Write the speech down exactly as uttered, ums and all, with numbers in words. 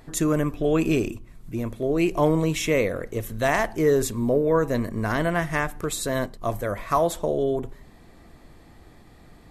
to an employee, the employee-only share, if that is more than nine point five percent of their household